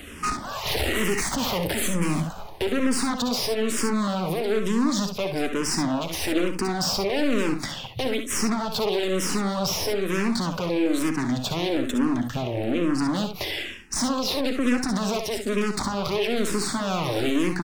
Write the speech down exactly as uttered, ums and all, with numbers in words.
Discussão que podemos sentir son vendredi, j'espère que vous avez passé un excellent temps semaine. Et oui, c'est le retour de l'émission Solvent, comme vous êtes habitués, maintenant depuis les nos amis. C'est l'émission découverte des artistes de notre région ce soir.